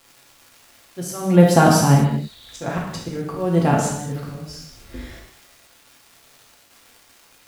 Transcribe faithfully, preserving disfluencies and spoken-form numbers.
The song lives outside, so it had to be recorded outside, of course.